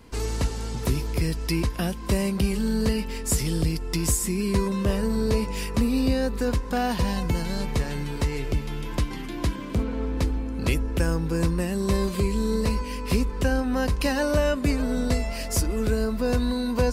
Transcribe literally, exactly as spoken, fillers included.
විකටි අතැඟිල්ලේ සිලිටි සියුමැල්ලේ නියද පහන දැල්ලේ නිතඹ නැලවිල්ලේ හිතම කැලබිල්ලේ සුරඹ නුඹ